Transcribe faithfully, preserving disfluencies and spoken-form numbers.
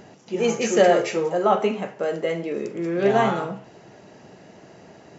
this is a a lot of thing happen then you you realize you know